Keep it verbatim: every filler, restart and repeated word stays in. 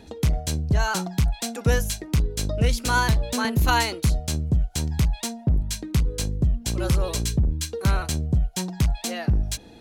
Ja, du bist nicht mal mein Feind. Oder so. Ah, yeah.